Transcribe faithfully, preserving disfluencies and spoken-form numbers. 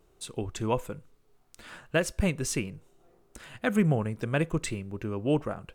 all too often. Let's paint the scene. Every morning, the medical team will do a ward round.